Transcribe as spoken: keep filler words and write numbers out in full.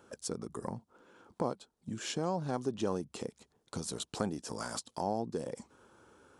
said the girl. "But you shall have the jelly cake, because there's plenty to last all day."